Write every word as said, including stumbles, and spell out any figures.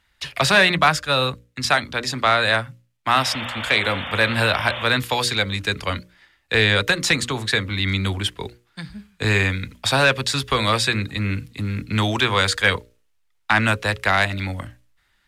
Og så har jeg egentlig bare skrevet en sang, der ligesom bare er meget sådan konkret om, hvordan, havde, hvordan forestiller jeg mig lige den drøm. Øh, og den ting stod for eksempel i min notesbog. Mm-hmm. Øh, og så havde jeg på et tidspunkt også en, en, en note, hvor jeg skrev, I'm not that guy anymore.